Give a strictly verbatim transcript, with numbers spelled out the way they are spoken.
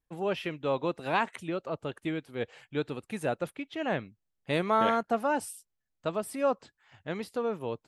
שבוע שהן דואגות רק להיות אטרקטיביות ולהיות טובות, כי זה התפקיד שלהם. הם הטווס, טווסיות. הן מסתובבות